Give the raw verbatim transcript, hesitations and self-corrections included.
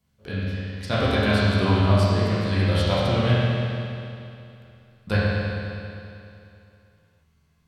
En ik snap het, dat kan soms door gaan steken om te zeggen, daar starten we mee. Dat